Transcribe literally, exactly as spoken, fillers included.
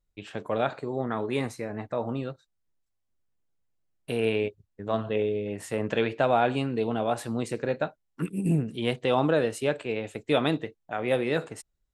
Y recordás que hubo una audiencia en Estados Unidos eh, donde se entrevistaba a alguien de una base muy secreta y este hombre decía que efectivamente había videos que